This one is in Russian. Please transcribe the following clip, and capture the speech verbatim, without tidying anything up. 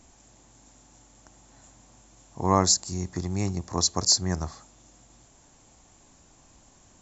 уральские пельмени про спортсменов